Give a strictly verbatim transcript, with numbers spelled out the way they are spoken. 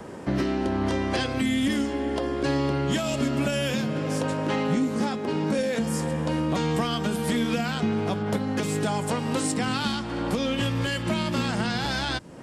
And you, you'll be blessed. You have the best. I promise you that. I'll pick a star from the sky.